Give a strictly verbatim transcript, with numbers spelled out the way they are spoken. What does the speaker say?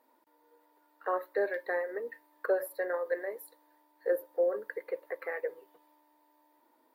After retirement, Kirsten organised his own cricket academy.